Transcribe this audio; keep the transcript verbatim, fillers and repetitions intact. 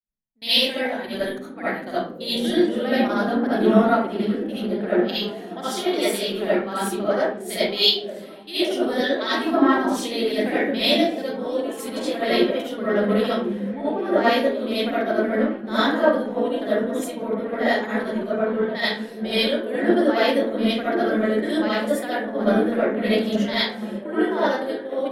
நேயர்கள் அனைவருக்கும் வணக்கம். இன்று ஜூலை மாதம் பதினோராம் தேதி திங்கட்கிழமை ஆஸ்திரேலிய செய்திகள் வாசிப்பவர் செல்வி. இன்று முதல் அதிகமான ஆஸ்திரேலியர்கள் மேலதிக கோவிட் சிகிச்சைகளை பெற்றுக் கொள்ள முடியும். முப்பது வயதுக்கு மேற்பட்டவர்களும் நான்காவது கோவிட் தடுப்பூசி போட்டுக்கொள்ள அனுமதிக்கப்பட்டுள்ளனர். மேலும் எழுபது வயதுக்கு மேற்பட்டவர்களுக்கு வைரஸ் தடுப்பு மருந்துகள் கிடைக்கின்றன. குளிர்காலத்தில்